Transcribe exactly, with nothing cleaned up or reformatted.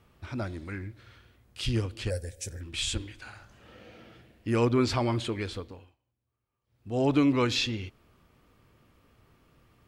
하나님을 기억해야 될 줄을 믿습니다. 이 어두운 상황 속에서도 모든 것이